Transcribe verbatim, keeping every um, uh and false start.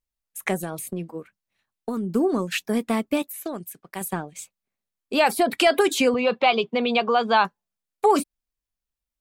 — сказал Снегур. Он думал, что это опять солнце показалось. «Я все-таки отучил ее пялить на меня глаза. Пусть